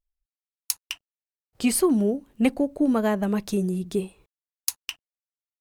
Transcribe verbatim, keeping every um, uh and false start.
Kisumu nĩkuo kumaga thamaki nyingĩ.